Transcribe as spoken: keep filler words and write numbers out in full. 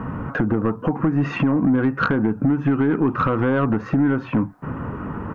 de votre proposition mériterait d'être mesuré au travers de simulations.